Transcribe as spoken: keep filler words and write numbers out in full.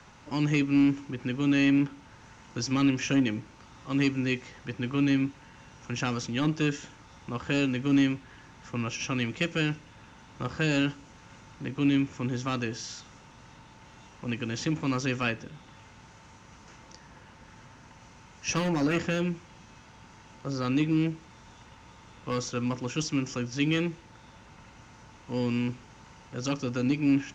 anheben mit Negunim Bezmanim Shonim, anhebendig mit Negunim von Shabbos und Yontif, nachher Negunim von Rosh Hashanah im Kippur, nachher Negunim von Hisvadis und Negunim Simchon, also weiter. Shalom Aleichem, das ist ein Nigen, was Matla Schussman vielleicht singen, und er sagt, dass der Nigen